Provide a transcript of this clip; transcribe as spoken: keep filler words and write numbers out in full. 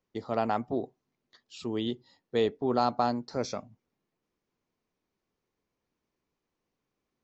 比荷兰南部，属于北布拉班特省。